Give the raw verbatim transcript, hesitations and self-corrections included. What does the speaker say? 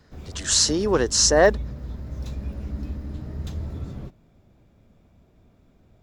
Did you see what it said?